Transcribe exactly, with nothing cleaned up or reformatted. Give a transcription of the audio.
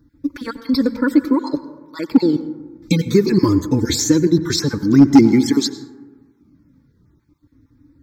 you'd be open to the perfect role, like me. In a given month, over seventy percent of LinkedIn users